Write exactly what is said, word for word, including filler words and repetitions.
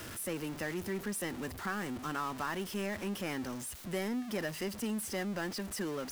saving thirty-three percent with Prime on all body care and candles. Then get a fifteen stem bunch of tulips